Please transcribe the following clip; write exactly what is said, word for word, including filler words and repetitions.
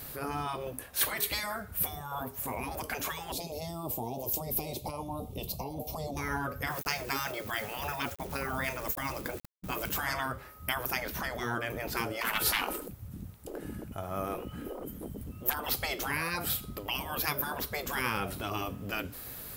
um, switchgear for, for all the controls in here, for all the three-phase power. It's all pre-wired, everything done. You bring one electrical power into the front of the, of the trailer. Everything is pre-wired in, inside the unit itself. Uh, variable speed drives. The blowers have variable speed drives. The, the